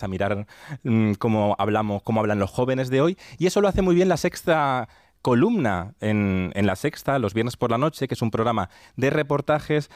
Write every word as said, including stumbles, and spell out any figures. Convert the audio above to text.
a mirar mmm, cómo hablamos, cómo hablan los jóvenes de hoy, y eso lo hace muy bien La Sexta columna en, en La Sexta, los viernes por la noche, que es un programa de reportajes